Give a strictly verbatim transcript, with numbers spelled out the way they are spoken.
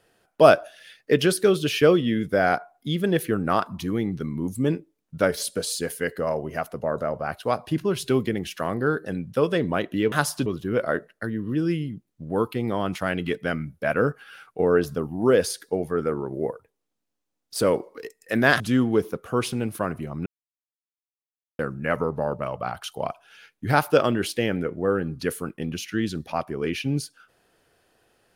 But it just goes to show you that even if you're not doing the movement, the specific, oh, we have to barbell back squat, people are still getting stronger. And though they might be able to do it, are, are you really working on trying to get them better, or is the risk over the reward? So, and that to do with the person in front of you. I'm they're never barbell back squat. You have to understand that we're in different industries and populations.